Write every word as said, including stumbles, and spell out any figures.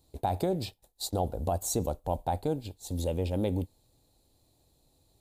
package. Sinon, ben, bâtissez votre propre package si vous n'avez jamais goûté.